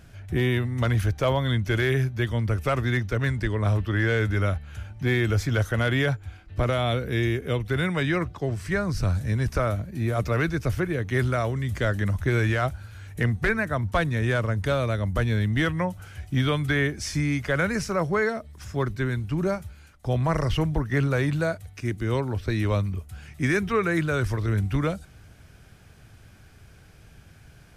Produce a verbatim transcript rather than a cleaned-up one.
eh, manifestaban el interés de contactar directamente con las autoridades de, la, de las Islas Canarias para eh, obtener mayor confianza en esta y a través de esta feria, que es la única que nos queda ya en plena campaña, ya arrancada la campaña de invierno, y donde si Canarias se la juega, Fuerteventura con más razón, porque es la isla que peor lo está llevando. Y dentro de la isla de Fuerteventura